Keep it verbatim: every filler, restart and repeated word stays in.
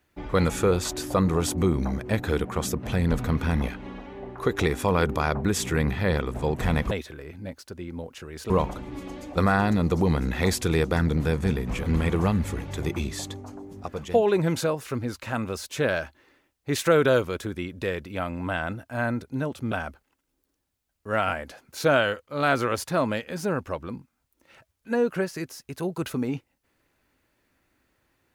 when the first thunderous boom echoed across the plain of Campania, quickly followed by a blistering hail of volcanic Italy next to the mortuary's rock. The man and the woman hastily abandoned their village and made a run for it to the east. Hauling himself from his canvas chair, he strode over to the dead young man and knelt mab. Right, so, Lazarus, tell me, is there a problem? No, Chris, it's it's all good for me.